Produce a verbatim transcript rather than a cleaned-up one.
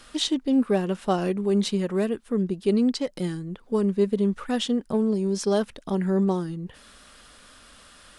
She had been gratified when she had read it from beginning to end. One vivid impression only was left on her mind.